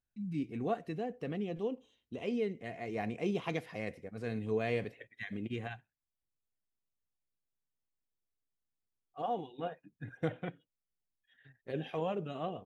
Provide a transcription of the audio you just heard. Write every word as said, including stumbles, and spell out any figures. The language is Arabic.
تدي الوقت ده الثمانيه دول لاي يعني اي حاجه في حياتك، يعني مثلا هوايه بتحب تعمليها. اه والله. الحوار ده اه